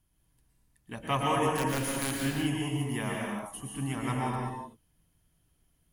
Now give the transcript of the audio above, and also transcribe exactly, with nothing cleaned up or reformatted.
La parole est à Monsieur Denys Robiliard, pour soutenir l'amendement.